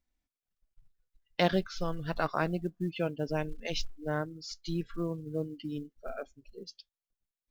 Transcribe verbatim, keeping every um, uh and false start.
Erickson hat auch einige Bücher unter seinem echten Namen Steve Rune Lundin veröffentlicht.